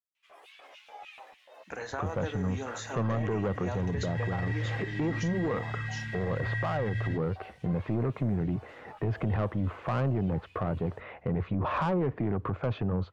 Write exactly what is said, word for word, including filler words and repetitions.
from underrepresented backgrounds. If you work or aspire to work in the theater community, this can help you find your next project. And if you hire theater professionals,